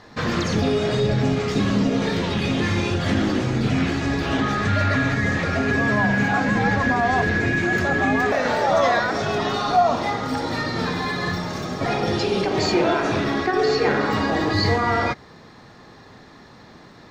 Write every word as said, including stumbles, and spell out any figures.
真感谢，感谢红山。